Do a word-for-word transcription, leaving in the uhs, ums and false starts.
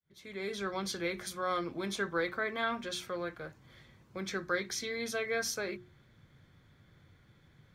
two days or once a day because we're on winter break right now, just for like a winter break series, I guess. That